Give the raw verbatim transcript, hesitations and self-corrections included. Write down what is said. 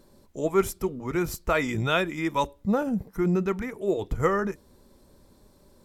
Over store steiner i vattnet kunne det bli åthøl.